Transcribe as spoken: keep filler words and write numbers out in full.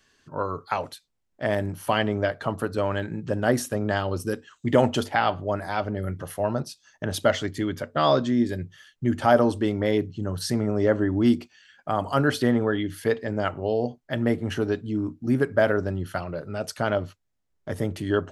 or out, and finding that comfort zone. And the nice thing now is that we don't just have one avenue in performance, and especially too with technologies and new titles being made, you know, seemingly every week, um, understanding where you fit in that role and making sure that you leave it better than you found it. And that's kind of, I think, to your